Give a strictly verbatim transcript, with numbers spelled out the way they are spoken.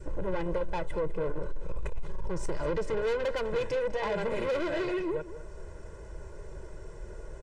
ഒരു one day patch വർക്കേ ഉള്ളൂ. ഒരു സിനിമയും കൂടെ കംപ്ലീറ്റ് ചെയ്തിട്ടാണ്